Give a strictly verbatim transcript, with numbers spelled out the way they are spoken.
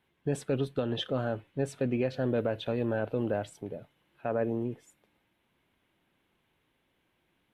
نصف روز دانشگاهم، نصف دیگه‌شم به بچه‌های مردم درس میدم. خبری نیست.